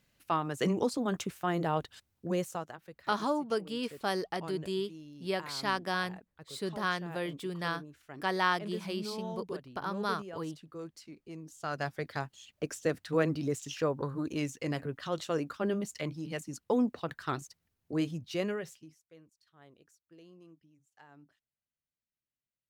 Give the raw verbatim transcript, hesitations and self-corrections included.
farmers. And we also want to find out where South Africa Ahobagi fal adudi Yakshagan, Sudhan Varjuna, Kalagi Haishingbu Utpa Ama Oi. To go to in South Africa except Wandile Sishobo, who is an agricultural economist, and he has his own podcast where he generously spends time explaining these um